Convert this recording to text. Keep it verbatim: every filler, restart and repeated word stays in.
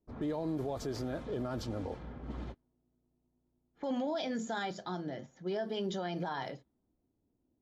beyond what is imaginable. For more insight on this, we are being joined live